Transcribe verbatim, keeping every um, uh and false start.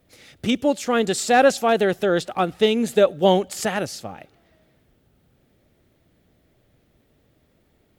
People trying to satisfy their thirst on things that won't satisfy.